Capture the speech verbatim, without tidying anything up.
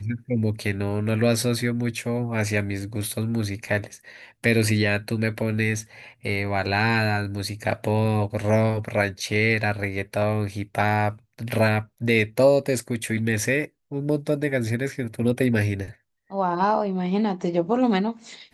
Como que no, no lo asocio mucho hacia mis gustos musicales, pero si ya tú me pones eh, baladas, música pop, rock, ranchera, reggaetón, hip hop, rap, de todo te escucho y me sé un montón de canciones que tú no te imaginas. Wow, imagínate, yo por lo menos.